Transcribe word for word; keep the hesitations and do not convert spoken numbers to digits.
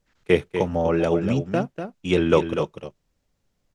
que es como la humita y el locro.